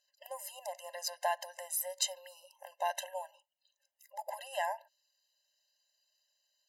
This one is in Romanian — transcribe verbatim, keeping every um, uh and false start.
nu vine din rezultatul de zece mii în patru luni. Bucuria